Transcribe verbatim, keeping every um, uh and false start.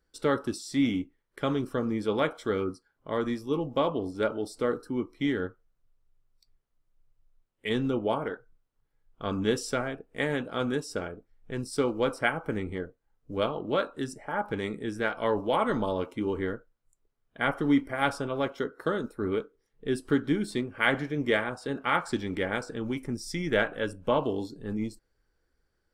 start to see coming from these electrodes are these little bubbles that will start to appear in the water on this side and on this side. And so what's happening here? Well, what is happening is that our water molecule here, after we pass an electric current through it, is producing hydrogen gas and oxygen gas, and we can see that as bubbles in these